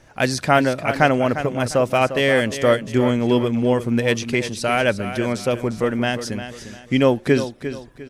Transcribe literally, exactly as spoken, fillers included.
I just kind of I kind of want to put myself out there and start doing a little bit more from the education side. I've been doing stuff with Vertimax, and you know, because